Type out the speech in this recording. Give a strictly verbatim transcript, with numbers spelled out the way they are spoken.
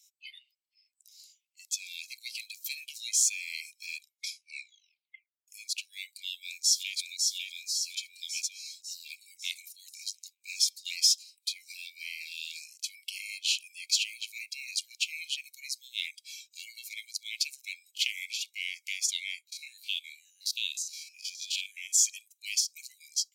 you know, it, uh, I think we can definitively say that Instagram comments, Facebook comments, YouTube comments, and going back and forth is the best place to have a, uh, to engage in the exchange of ideas or to change anybody's mind. I don't know if anyone's mind's ever been changed based on a Twitter comment or response. It just generates and wastes everyone's